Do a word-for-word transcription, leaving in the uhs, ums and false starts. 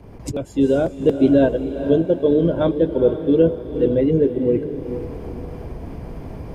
La ciudad de Pilar cuenta con una amplia cobertura de medios de comunicación.